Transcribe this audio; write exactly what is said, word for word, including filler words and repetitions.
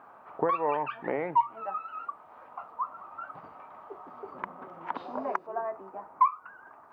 Cuervo, ven. Venga. Un beso, la gatilla.